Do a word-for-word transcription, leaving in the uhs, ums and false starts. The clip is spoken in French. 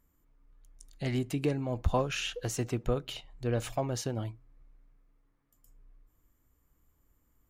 Elle est également proche, à cette époque, de la franc-maçonnerie.